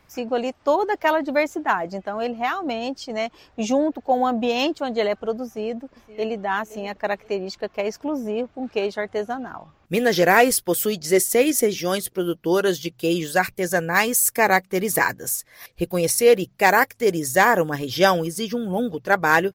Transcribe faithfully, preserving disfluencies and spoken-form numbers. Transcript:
consigo ali toda aquela diversidade. Então ele realmente, né, junto com o ambiente onde ele é produzido, ele dá assim a característica que é exclusiva para um queijo artesanal. Minas Gerais possui dezesseis regiões produtoras de queijos artesanais caracterizadas. Reconhecer e caracterizar uma região exige um longo trabalho